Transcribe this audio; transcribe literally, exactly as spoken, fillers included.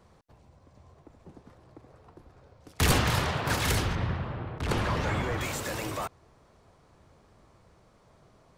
Counter U A V standing by.